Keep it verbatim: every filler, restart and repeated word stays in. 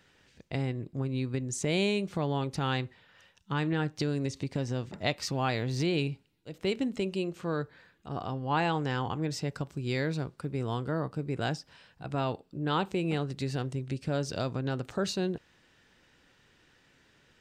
And when you've been saying for a long time, I'm not doing this because of X, Y, or Z, if they've been thinking for a, a while now, I'm going to say a couple of years, or it could be longer, or it could be less, about not being able to do something because of another person,